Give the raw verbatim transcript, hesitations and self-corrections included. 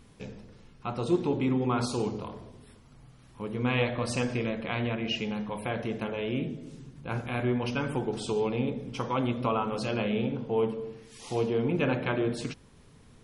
Hát az utóbbiról már szóltam, hogy melyek a Szentlélek elnyerésének a feltételei, de erről most nem fogok szólni, csak annyit talán az elején, hogy, hogy mindenek előtt szükség